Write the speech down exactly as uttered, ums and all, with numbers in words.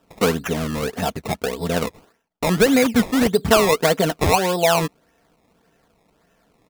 for the game or happy couple or whatever. And then they proceeded to play it like an hour-long